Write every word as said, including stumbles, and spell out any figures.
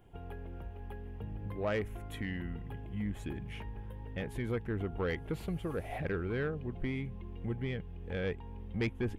life to usage, and it seems like there's a break. Just some sort of header there would be would be uh, make this